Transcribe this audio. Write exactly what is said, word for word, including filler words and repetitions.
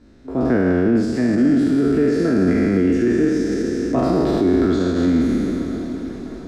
Patterns can be used to replace many matrices, but not to represent these.